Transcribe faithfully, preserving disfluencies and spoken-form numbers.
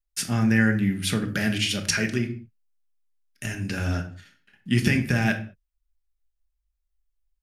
on there and you sort of bandage it up tightly. And uh, you think that